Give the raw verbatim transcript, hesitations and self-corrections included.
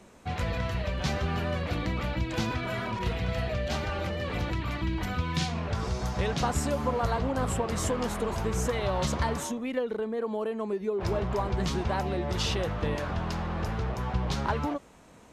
El paseo por la laguna suavizó nuestros deseos. Al subir el remero moreno me dio el vuelto antes de darle el billete. Algunos